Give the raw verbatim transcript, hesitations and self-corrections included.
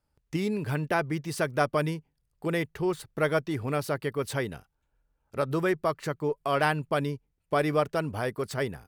तिन घन्टा बितिसक्दा पनि कुनै ठोस प्रगति हुन सकेको छैन र दुवै पक्षको अडान पनि परिवर्तन भएको छैन।